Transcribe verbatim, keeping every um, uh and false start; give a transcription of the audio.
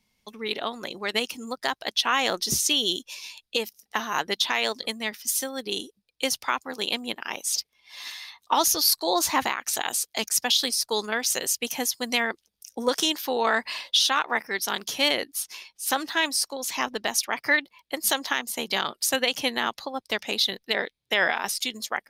read only, where they can look up a child to see if uh, the child in their facility is properly immunized. Also, schools have access, especially school nurses, because when they're looking for shot records on kids, sometimes schools have the best record and sometimes they don't. So they can uh, pull up their patient, their, their uh, students' records